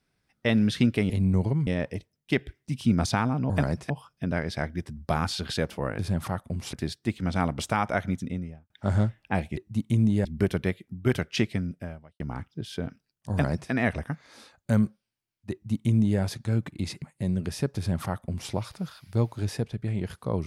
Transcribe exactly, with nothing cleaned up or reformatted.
En misschien ken je enorm je kip tikka masala nog. Right. nog. En daar is eigenlijk dit het basisrecept voor. Er zijn vaak omst. Het is tikka masala bestaat eigenlijk niet in India. Uh-huh. Eigenlijk die India butter, butter chicken uh, wat je maakt. Dus uh, en, en erg lekker. Um, de, die Indiase keuken is en de recepten zijn vaak omslachtig. Welk recept heb jij hier gekozen?